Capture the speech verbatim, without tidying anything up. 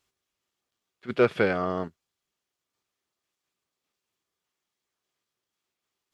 Tout à fait, hein.